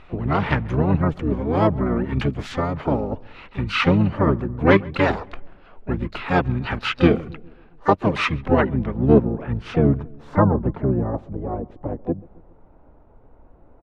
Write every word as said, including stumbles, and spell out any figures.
When I had drawn her through the library into the side hall and shown her the great gap where the cabinet had stood, I thought she brightened a little and showed some of the curiosity I expected.